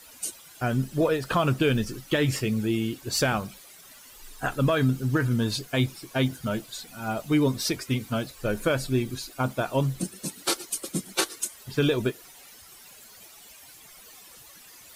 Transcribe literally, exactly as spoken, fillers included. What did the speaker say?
And what it's kind of doing is it's gating the, the sound. At the moment, the rhythm is eighth, eighth notes. Uh, we want sixteenth notes. So firstly, we'll add that on. It's a little bit.